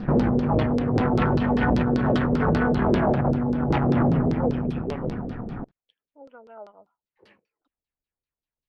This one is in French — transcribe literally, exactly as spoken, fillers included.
Oh là là.